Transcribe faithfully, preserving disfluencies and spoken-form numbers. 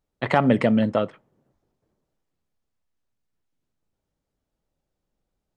اكمل كمل انت ادرى.